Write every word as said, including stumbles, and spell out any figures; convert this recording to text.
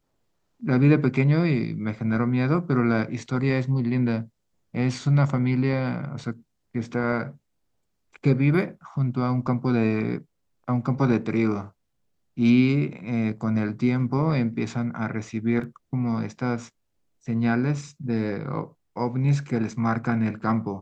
La vi de pequeño y me generó miedo, pero la historia es muy linda. Es una familia, o sea, que está, que vive junto a un campo de, a un campo de trigo y eh, con el tiempo empiezan a recibir como estas señales de o- ovnis que les marcan el campo.